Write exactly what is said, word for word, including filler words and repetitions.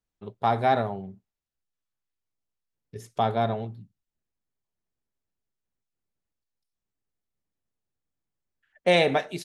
No pagarão. Esse pagarão. É, mas isso